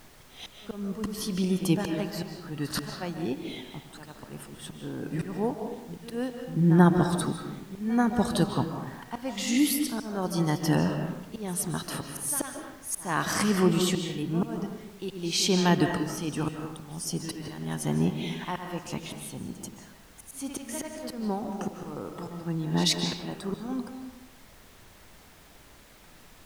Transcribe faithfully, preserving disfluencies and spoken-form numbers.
Comme possibilité, par exemple, de travailler, en tout cas pour les fonctions de bureau, de n'importe où, n'importe quand, avec juste un ordinateur et un smartphone. Ça, ça a révolutionné les modes et les schémas de pensée et du recrutement ces deux dernières années avec la crise sanitaire. C'est exactement, pour, pour prendre une image qui parle à tout le monde,